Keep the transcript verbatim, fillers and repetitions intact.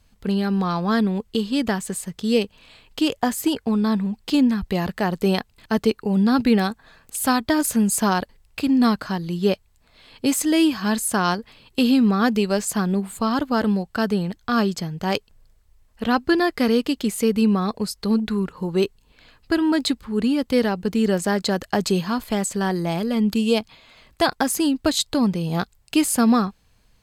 ਆਪਣੀਆਂ ਮਾਵਾਂ ਨੂੰ ਇਹ ਦੱਸ ਸਕੀਏ ਕਿ ਅਸੀਂ ਉਹਨਾਂ ਨੂੰ ਕਿੰਨਾ ਪਿਆਰ ਕਰਦੇ ਹਾਂ ਅਤੇ ਉਹਨਾਂ ਬਿਨਾਂ ਸਾਡਾ ਸੰਸਾਰ ਕਿੰਨਾ ਖਾਲੀ ਹੈ। ਇਸ ਲਈ ਹਰ ਸਾਲ ਇਹ ਮਾਂ ਦਿਵਸ ਸਾਨੂੰ ਵਾਰ-ਵਾਰ ਮੌਕਾ ਦੇਣ ਆ ਹੀ ਜਾਂਦਾ ਏ। ਰੱਬ ਨਾ ਕਰੇ ਕਿ ਕਿਸੇ ਦੀ ਮਾਂ ਉਸ ਤੋਂ ਦੂਰ ਹੋਵੇ, ਪਰ ਮਜਬੂਰੀ ਅਤੇ ਰੱਬ ਦੀ ਰਜ਼ਾ ਜਦ ਅਜਿਹਾ ਫੈਸਲਾ ਲੈ ਲੈਂਦੀ ਹੈ ਤਾਂ ਅਸੀਂ ਪਛਤਾਉਂਦੇ ਹਾਂ ਕਿ ਸਮਾਂ